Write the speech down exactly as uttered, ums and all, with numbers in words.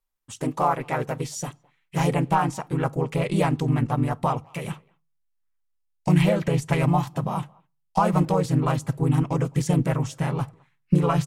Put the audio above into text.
kaarikäytävissä, ja heidän päänsä yllä kulkee iän tummentamia palkkeja. On helteistä ja mahtavaa, aivan toisenlaista kuin hän odotti sen perusteella, millaista